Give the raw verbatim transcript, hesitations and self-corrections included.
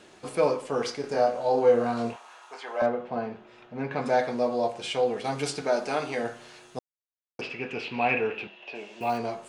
Fill it first, get that all the way around with your rabbet plane, and then come back and level off the shoulders. I'm just about done here to get this miter to, to line up